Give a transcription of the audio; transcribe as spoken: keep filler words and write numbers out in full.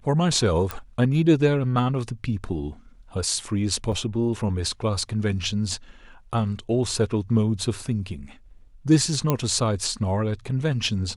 For myself, I needed there a man of the people, as free as possible from his class conventions and all settled modes of thinking. This is not to side snarl at conventions,